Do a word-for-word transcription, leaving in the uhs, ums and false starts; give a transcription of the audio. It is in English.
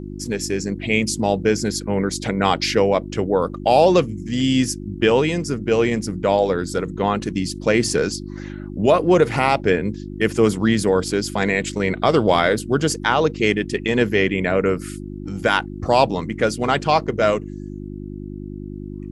businesses and paying small business owners to not show up to work. All of these billions of billions of dollars that have gone to these places, what would have happened if those resources, financially and otherwise, were just allocated to innovating out of that problem? Because when I talk about